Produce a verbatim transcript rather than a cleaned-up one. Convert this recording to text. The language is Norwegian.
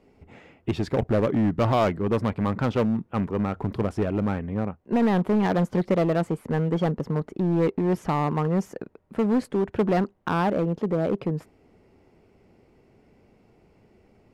ikke skal oppleve ubehag, og da snakker man kanskje om andre mer kontroversielle meninger da. Men en ting er den strukturelle rasismen det kjempes mot i U S A, Magnus. For hvor stort problem er egentlig det i kunst?